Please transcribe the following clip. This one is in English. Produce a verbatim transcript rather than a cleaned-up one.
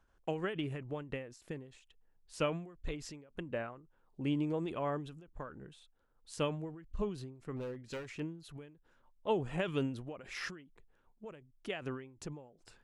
Already had one dance finished. Some were pacing up and down, leaning on the arms of their partners. Some were reposing from their exertions when, oh heavens, what a shriek! What a gathering tumult!